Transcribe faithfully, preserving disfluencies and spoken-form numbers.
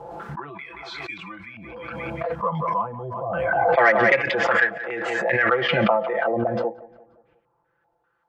Brilliance is revealed from Primal Fire. Alright, you get the gist of it. It's a narration about the elemental